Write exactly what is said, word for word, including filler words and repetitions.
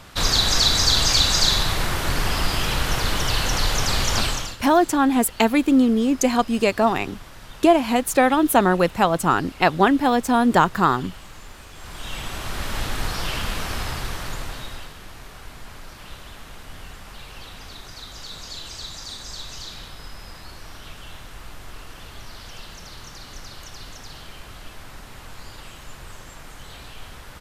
Peloton has everything you need to help you get going. Get a head start on summer with Peloton at one peloton dot com.